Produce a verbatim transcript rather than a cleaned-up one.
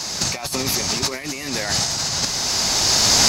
gasoline fuel. You go right in there.